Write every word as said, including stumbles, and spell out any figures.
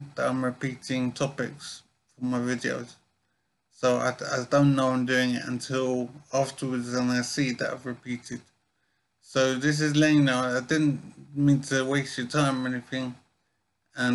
that I'm repeating topics for my videos. So I, I don't know I'm doing it until afterwards, and I see that I've repeated. So this is letting you know I didn't mean to waste your time or anything.